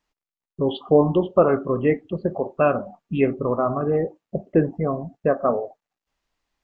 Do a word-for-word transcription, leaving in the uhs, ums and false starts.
Los fondos para el proyecto se cortaron y el programa de obtención se acabó.